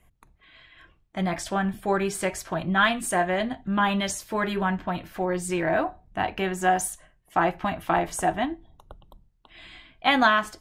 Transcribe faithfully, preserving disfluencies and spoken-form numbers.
The next one, forty-six point nine seven minus forty-one point four zero. That gives us five point five seven. And last,